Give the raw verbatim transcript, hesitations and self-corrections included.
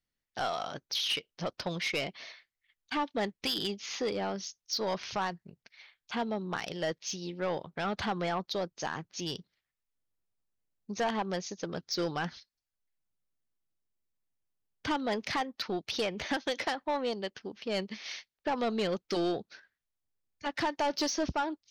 呃学同学，他们第一次要做饭，他们买了鸡肉，然后他们要做炸鸡。你知道他们是怎么煮吗？他们看图片，他们看后面的图片，他们没有读，他看到就是放